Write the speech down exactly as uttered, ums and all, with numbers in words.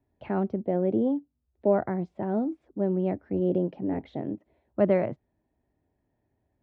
accountability for ourselves when we are creating connections, whether it's